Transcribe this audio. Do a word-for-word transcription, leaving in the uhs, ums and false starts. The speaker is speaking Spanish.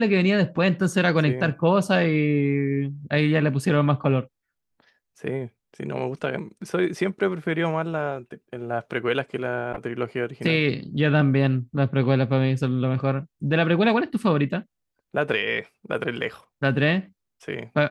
lo que venía después, entonces era conectar Sí, cosas y ahí ya le pusieron más color. sí, sí, no me gusta. Soy, siempre he preferido más la- las precuelas que la trilogía original. Sí, yo también. Las precuelas para mí son lo mejor. De la precuela, ¿cuál es tu favorita? La tres, la tres lejos. ¿La tres? Sí.